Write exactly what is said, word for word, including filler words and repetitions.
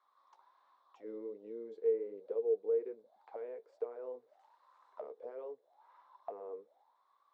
to use a double-bladed kayak style uh, paddle. Um,